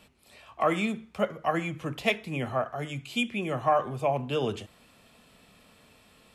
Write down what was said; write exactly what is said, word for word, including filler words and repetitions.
Are you, are you protecting your heart? Are you keeping your heart with all diligence?